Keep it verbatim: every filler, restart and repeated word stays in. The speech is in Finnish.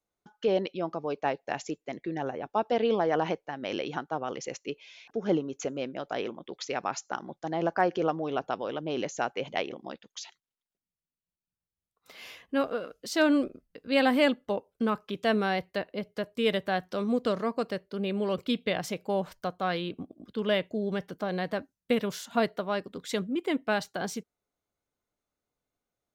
jonka voi täyttää sitten kynällä ja paperilla ja lähettää meille ihan tavallisesti. Puhelimitse me emme ota ilmoituksia vastaan, mutta näillä kaikilla muilla tavoilla meille saa tehdä ilmoituksen. No se on vielä helppo nakki tämä, että, että tiedetään, että on mut on rokotettu, niin mulla on kipeä se kohta tai tulee kuumetta tai näitä perushaittavaikutuksia. Miten päästään sitten